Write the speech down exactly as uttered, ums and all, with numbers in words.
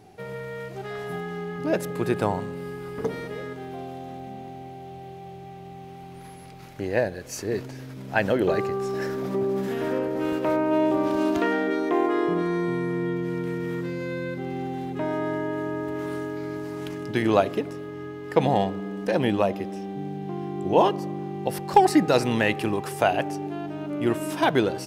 Let's put it on. Yeah, that's it. I know you like it. Do you like it? Come on, tell me you like it. What? Of course it doesn't make you look fat. You're fabulous.